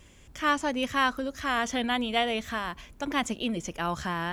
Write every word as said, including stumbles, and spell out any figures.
ค่ะสวัสดีค่ะคุณลูกค้าเชิญหน้านี้ได้เลยค่ะต้องการเช็คอินหรือเช็คเอาท์คะ